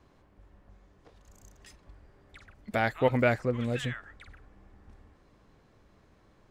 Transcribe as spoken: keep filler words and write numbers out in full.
Back. Welcome back, Living Legend.